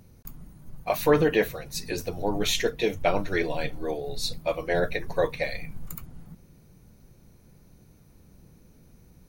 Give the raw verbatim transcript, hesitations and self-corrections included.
A further difference is the more restrictive boundary line rules of American croquet.